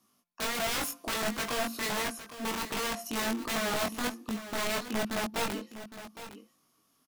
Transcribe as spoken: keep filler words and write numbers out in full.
Además, cuenta con zonas de recreación como mesas y juegos infantiles.